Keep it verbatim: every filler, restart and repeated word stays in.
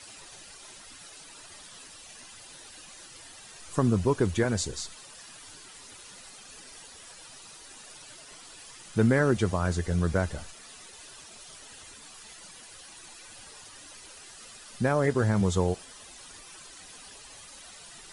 From the Book of Genesis. The marriage of Isaac and Rebekah. Now Abraham was old.